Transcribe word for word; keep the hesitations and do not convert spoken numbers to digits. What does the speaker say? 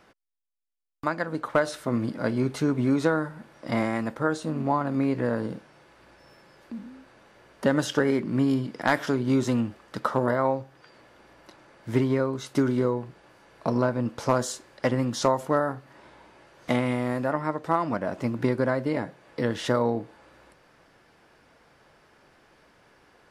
I got a request from a YouTube user, and the person wanted me to demonstrate me actually using the Corel Video Studio eleven Plus editing software, and I don't have a problem with it. I think it would be a good idea. It'll show